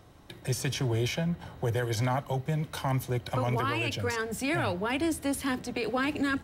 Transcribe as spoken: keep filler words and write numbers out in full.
a situation where there is not open conflict but among the religions. But why at ground zero? Yeah. Why does this have to be, why not